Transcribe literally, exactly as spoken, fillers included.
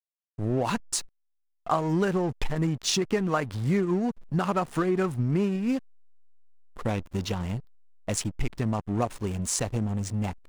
What? A little penny chicken like you, not afraid of me?" cried the giant, as he picked him up roughly and set him on his neck.